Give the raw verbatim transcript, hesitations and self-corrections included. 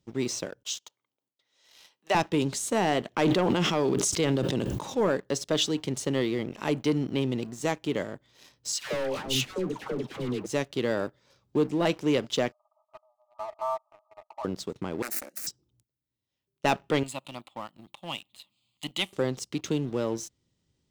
researched. That being said, I don't know how it would stand up in a court, especially considering I didn't name an executor. So I'm sure the court-appointed executor would likely object in accordance with my wishes. That brings up an important point. The difference between wills